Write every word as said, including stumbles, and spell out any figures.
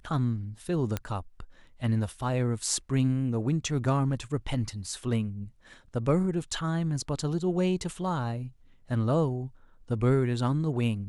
Come, fill the cup, and in the fire of spring the winter garment of repentance fling. The bird of time has but a little way to fly, and lo, the bird is on the wing.